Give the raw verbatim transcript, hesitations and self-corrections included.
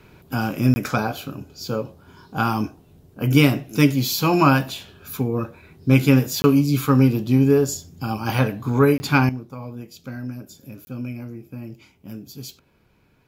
uh, in the classroom. So um, again, thank you so much for making it so easy for me to do this. Um, I had a great time with all the experiments and filming everything, and just